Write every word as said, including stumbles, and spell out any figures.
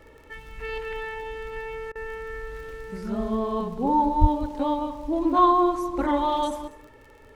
Забота у нас проста.